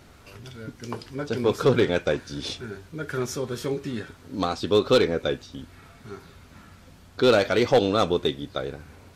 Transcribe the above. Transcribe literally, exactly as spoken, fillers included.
那这不可能的代志。嗯，那可能是我的兄弟啊。嘛是不可能的代志。嗯，过来甲你哄，那无第二代啦。